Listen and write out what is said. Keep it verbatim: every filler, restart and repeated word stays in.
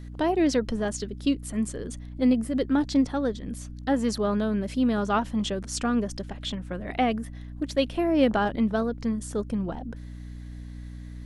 Spiders are possessed of acute senses and exhibit much intelligence. As is well known, the females often show the strongest affection for their eggs, which they carry about enveloped in a silken web.